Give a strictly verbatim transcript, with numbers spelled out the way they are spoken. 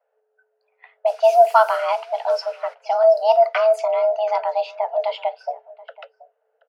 Mit diesem Vorbehalt wird unsere Fraktion jeden einzelnen dieser Berichte unterstützen.